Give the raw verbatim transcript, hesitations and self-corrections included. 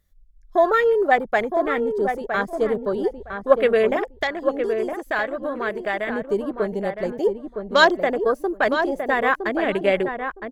హుమాయూన్ వారి పనితనాన్ని చూసి ఆశ్చర్యపోయి, ఒకవేళ తన ఒకవేళ సార్వభౌమాధికారాన్ని తిరిగి పొందినట్లయితే వారు తన కోసం పని చేస్తారా అని అడిగాడు.